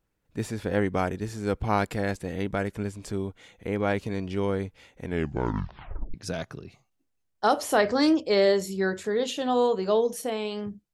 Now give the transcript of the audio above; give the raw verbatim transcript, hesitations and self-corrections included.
This is for everybody. This is a podcast that everybody can listen to, everybody can enjoy, and everybody. Exactly. Upcycling is your traditional, the old saying,